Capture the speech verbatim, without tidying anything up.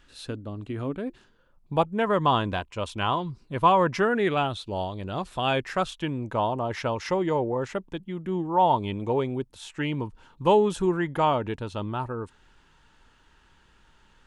said Don Quixote. "But never mind that just now. If our journey lasts long enough, I trust in God I shall show your worship that you do wrong in going with the stream of those who regard it as a matter of